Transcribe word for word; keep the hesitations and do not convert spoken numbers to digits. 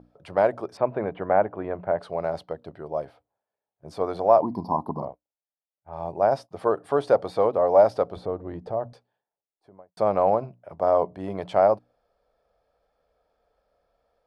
dramatically, something that dramatically impacts one aspect of your life. And so there's a lot we can talk about. Uh, last, the fir- first episode, our last episode, we talked to my son Owen about being a child.